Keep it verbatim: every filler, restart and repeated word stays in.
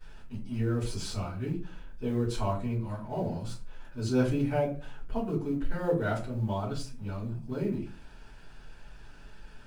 ear of society, they were talking, or almost, as if he had publicly paragraphed a modest young lady.